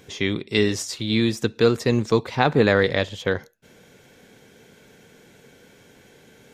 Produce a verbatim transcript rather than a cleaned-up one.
issue is to use the built-in vocabulary editor.